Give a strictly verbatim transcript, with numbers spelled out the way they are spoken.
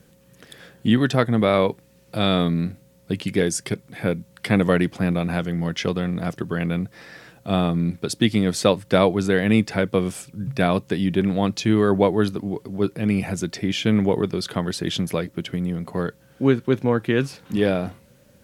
You were talking about, um, like you guys had kind of already planned on having more children after Brandon. Um, but speaking of self-doubt, was there any type of doubt that you didn't want to, or what was the, was any hesitation? What were those conversations like between you and Court? With with more kids? Yeah.